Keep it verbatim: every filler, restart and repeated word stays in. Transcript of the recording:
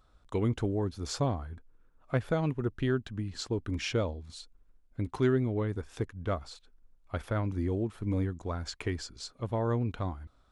Going towards the side, I found what appeared to be sloping shelves, and clearing away the thick dust, I found the old familiar glass cases of our own time.